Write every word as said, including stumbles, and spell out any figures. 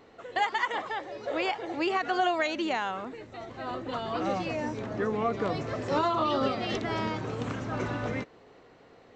we we have the little radio. Oh, no. Thank you. You're welcome. Oh. Thank you, David.